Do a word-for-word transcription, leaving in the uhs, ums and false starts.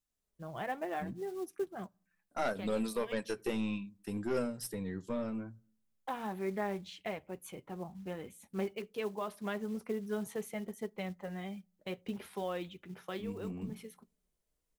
Não era melhor nas minhas músicas, não. Ah, nos anos noventa tem, tem Guns, tem Nirvana. Ah, verdade. É, pode ser, tá bom, beleza. Mas é que eu gosto mais da música dos anos sessenta, setenta, né? É Pink Floyd. Pink Floyd uhum. eu, eu comecei a escutar